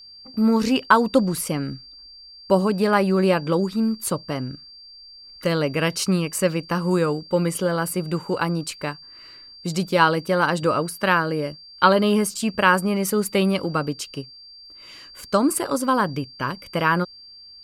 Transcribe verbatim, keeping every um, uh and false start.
Moři autobusem, pohodila Julia dlouhým copem. To je legrační, jak se vytahujou, pomyslela si v duchu Anička. Vždyť já letěla až do Austrálie, ale nejhezčí prázdniny jsou stejně u babičky. V tom se ozvala Dita, která